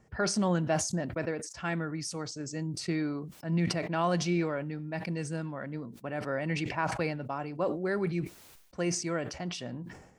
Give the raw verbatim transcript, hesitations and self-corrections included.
personal investment, whether it's time or resources, into a new technology or a new mechanism or a new whatever energy pathway in the body, what where would you place your attention